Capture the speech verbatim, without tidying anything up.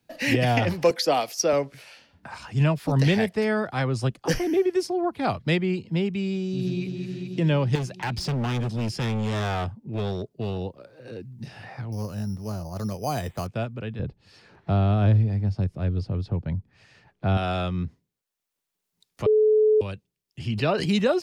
yeah. and books off. So, you know, for a minute heck? there, I was like, okay, maybe this will work out. Maybe, maybe, you know, his absentmindedly saying, yeah, will, will, uh, will end well. I don't know why I thought that, but I did. Uh, I, I guess I, I was, I was hoping. Um, but, but he does, he does